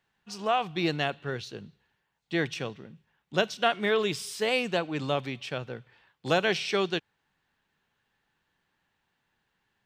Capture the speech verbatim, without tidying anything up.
love be in that person. Dear children, let's not merely say that we love each other. Let us show the